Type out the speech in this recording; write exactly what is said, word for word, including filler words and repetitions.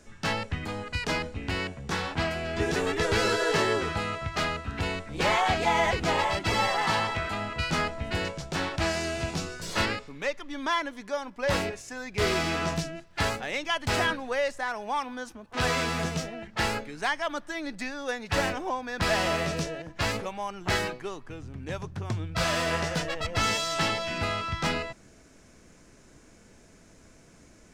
Make up your mind if you're gonna play a silly game. I ain't got the time to waste, I don't wanna miss my plane. Cause I got my thing to do and you're trying to hold me back. Come on and let me go, cause I'm never coming back.